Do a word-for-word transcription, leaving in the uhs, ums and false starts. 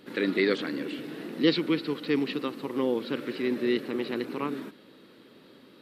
treinta y dos años. ¿Le ha supuesto a usted mucho trastorno ser presidente de esta mesa electoral?